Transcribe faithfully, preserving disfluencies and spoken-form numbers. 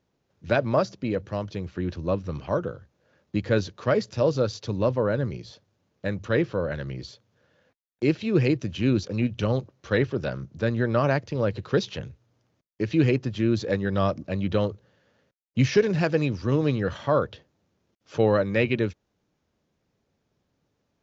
that must be a prompting for you to love them harder, because Christ tells us to love our enemies and pray for our enemies. If you hate the Jews and you don't pray for them, then you're not acting like a Christian. If you hate the Jews and you're not, and you don't, you shouldn't have any room in your heart for a negative